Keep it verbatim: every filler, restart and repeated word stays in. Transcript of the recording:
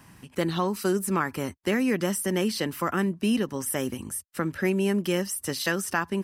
Then Whole Foods Market. They're your destination for unbeatable savings. From premium gifts to show-stopping